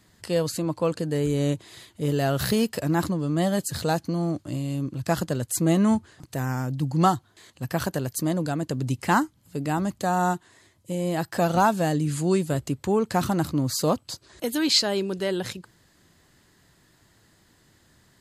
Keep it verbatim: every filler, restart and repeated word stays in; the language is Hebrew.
עושים הכל כדי uh, uh, להרחיק. אנחנו במרץ החלטנו uh, לקחת על עצמנו את הדוגמה, לקחת על עצמנו גם את הבדיקה וגם את ההכרה והליווי והטיפול, כך אנחנו עושות. איזו אישה היא מודל לחיגור?